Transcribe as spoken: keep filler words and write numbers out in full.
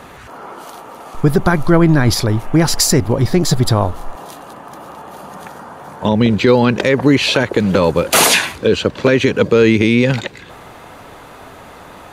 With the bag growing nicely, we ask Sid what he thinks of it all. I'm enjoying every second of it. It's a pleasure to be here.